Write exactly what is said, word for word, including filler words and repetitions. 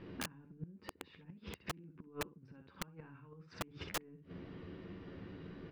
Abend schleicht Wilbur, unser treuer Hauswichtel,